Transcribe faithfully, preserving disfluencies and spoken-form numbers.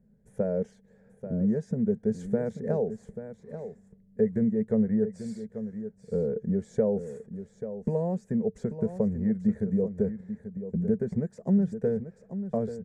vers lees en dit is vers elf. Ek dink jy kan reeds uh, jouself plaas ten opsigte van hierdie gedeelte. Dit is niks anders te as